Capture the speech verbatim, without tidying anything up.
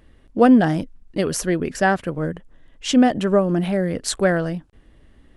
One night, it was three weeks afterward, she met Jerome and Harriet squarely.